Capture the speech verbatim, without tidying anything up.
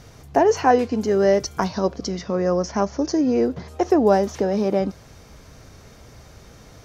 That is how you can do it. I hope the tutorial was helpful to you. If it was, go ahead and